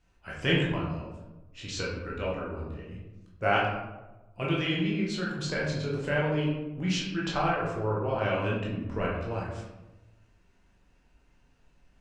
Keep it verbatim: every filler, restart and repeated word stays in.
"I think, my love," she said to her daughter one day, "that, under the immediate circumstances of the family, we should retire for a while into private life."